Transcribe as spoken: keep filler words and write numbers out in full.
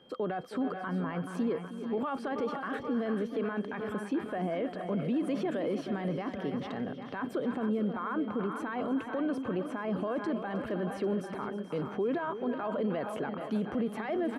oder Zug an mein Ziel? Worauf sollte ich achten, wenn sich jemand aggressiv verhält? Und wie sichere ich meine Wertgegenstände? Dazu informieren Bahn, Polizei und Bundespolizei heute beim Präventionstag in Fulda und auch in Wetzlar. Die Polizei will